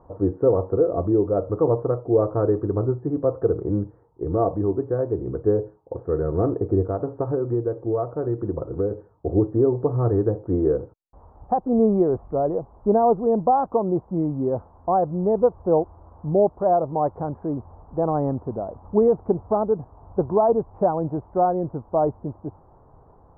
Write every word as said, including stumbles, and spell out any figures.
ත්‍රිස්ස වසර අභියෝගාත්මක වසරක් වූ ආකාරය පිළිබඳ සිහිපත් කරමින් එම අභියෝග ජය ගැනීමට ඕස්ට්‍රේලියානුවන් එකිනෙකාට සහයෝගය දක්වූ ආකාරය පිළිබඳව ඔහු සිය උපහාරය දැක්වීය. Happy New Year, Australia. You know, as we embark on this new year, I have never felt more proud of my country than I am today. We have confronted the greatest challenge Australians have faced since the